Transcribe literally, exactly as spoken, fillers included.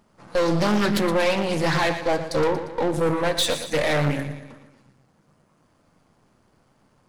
Although the terrain is a high plateau over much of the area.